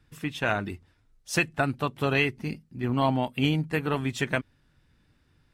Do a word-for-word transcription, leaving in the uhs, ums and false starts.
ufficiali, settantotto reti di un uomo integro, vicecampione